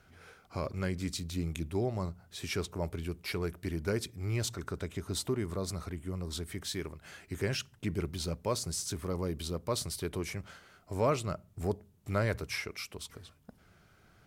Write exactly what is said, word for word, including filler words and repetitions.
найдите деньги дома, сейчас к вам придет человек передать. Несколько таких историй в разных регионах зафиксировано. И, конечно, кибербезопасность, цифровая безопасность – это очень важно. Вот на этот счет что сказать?